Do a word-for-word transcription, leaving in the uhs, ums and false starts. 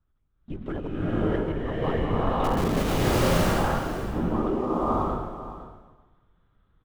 இவ்வளவு